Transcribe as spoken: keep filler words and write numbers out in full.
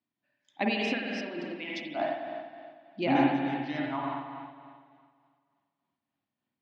I mean, it certainly still went to the mansion, but yeah. And then, Jen, how,